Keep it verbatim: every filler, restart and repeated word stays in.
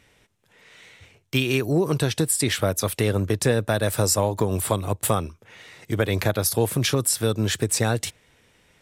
Die E U unterstützt die Schweiz auf deren Bitte bei der Versorgung von Opfern. Über den Katastrophenschutz würden Spezialteams